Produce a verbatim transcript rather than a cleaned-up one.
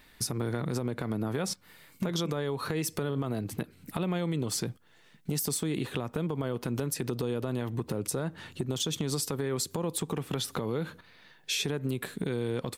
Zamykamy nawias. Także dają hejs permanentny, ale mają minusy. Nie stosuję ich latem, bo mają tendencję do dojadania w butelce. Jednocześnie zostawiają sporo cukrów resztkowych. Średnik y, od